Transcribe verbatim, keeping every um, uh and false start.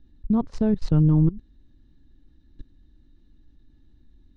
Not so, Sir Norman.